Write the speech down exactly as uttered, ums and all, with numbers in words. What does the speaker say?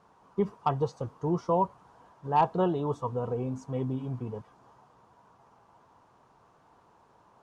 If adjusted too short, lateral use of the reins may be impeded.